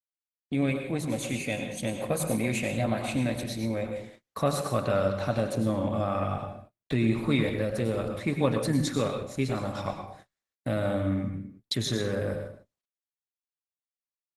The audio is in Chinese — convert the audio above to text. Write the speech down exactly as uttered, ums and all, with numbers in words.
因为为什么去选选 Costco 没有选亚马逊呢？就是因为 Costco 的它的这种呃对于会员的这个退货的政策非常的好，嗯，就是